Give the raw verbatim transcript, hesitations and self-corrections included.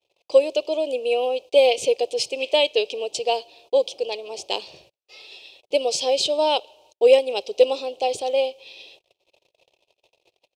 こういうところに身を置いて生活してみたいという気持ちが大きくなりました。でも最初は親にはとても反対され、